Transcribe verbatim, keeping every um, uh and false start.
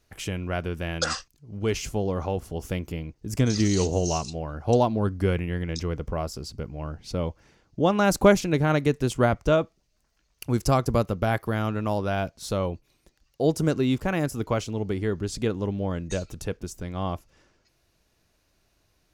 action rather than wishful or hopeful thinking is going to do you a whole lot more, a whole lot more good, and you're going to enjoy the process a bit more. So one last question to kind of get this wrapped up. We've talked about the background and all that. So ultimately, you've kind of answered the question a little bit here, but just to get a little more in depth to tip this thing off.